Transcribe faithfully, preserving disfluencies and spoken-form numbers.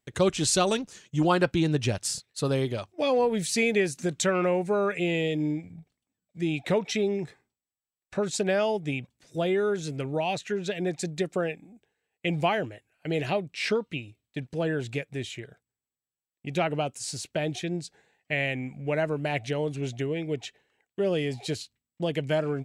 the coach is selling, you wind up being the Jets. So there you go. Well, what we've seen is the turnover in the coaching personnel, the players and the rosters, and it's a different environment. I mean, how chirpy did players get this year? You talk about the suspensions and whatever Mac Jones was doing, which really is just like a veteran